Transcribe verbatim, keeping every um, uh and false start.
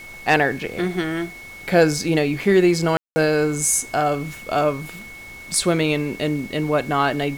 energy. Because, mm-hmm. you know, you hear these noises of of swimming and, and, and whatnot, and I